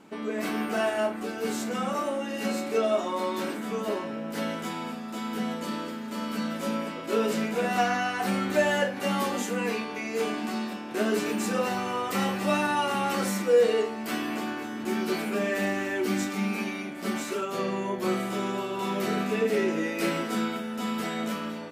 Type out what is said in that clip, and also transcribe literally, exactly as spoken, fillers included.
Hoping that the snow is gone full, 'cause you had a red-nosed reindeer. Does he turn up our sleigh? Do the fairies keep him sober for a day?